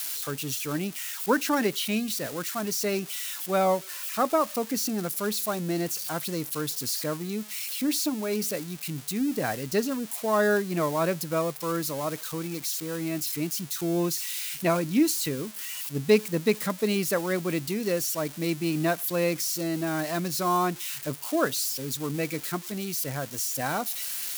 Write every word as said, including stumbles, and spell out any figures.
purchase journey. We're trying to change that. We're trying to say, well, how about focusing on the first five minutes after they first discover you? Here's some ways that you can do that. It doesn't require, you know, a lot of developers, a lot of coding experience, fancy tools. Now, it used to. The big the big companies that were able to do this, like maybe Netflix and uh, Amazon, of course, those were mega companies. They had the staff.